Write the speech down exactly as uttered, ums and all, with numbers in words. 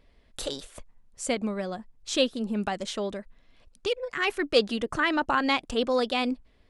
"Keith," said Marilla, shaking him by the shoulder, "didn't I forbid you to climb up on that table again?